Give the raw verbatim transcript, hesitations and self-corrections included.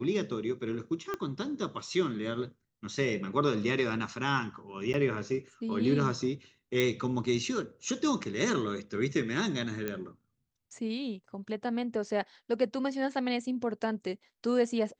obligatorio, pero lo escuchaba con tanta pasión leer, no sé, me acuerdo del diario de Ana Frank, o diarios así, sí. o libros así, eh, como que yo, yo tengo que leerlo esto, ¿viste? Me dan ganas de leerlo. Sí, completamente. O sea, lo que tú mencionas también es importante. Tú decías,